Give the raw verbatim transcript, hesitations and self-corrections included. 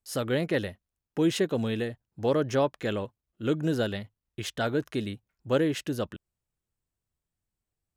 सगळें केलें, पयशे कमयले, बरो जॉब केलो, लग्न जालें, इश्टागत केली, बरे इश्ट जपले.